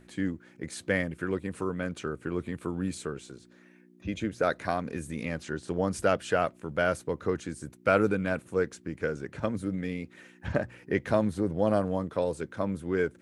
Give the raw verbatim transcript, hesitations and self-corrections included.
to expand, if you're looking for a mentor, if you're looking for resources, teach hoops dot com is the answer. It's the one-stop shop for basketball coaches. It's better than Netflix because it comes with me. It comes with one-on-one calls. It comes with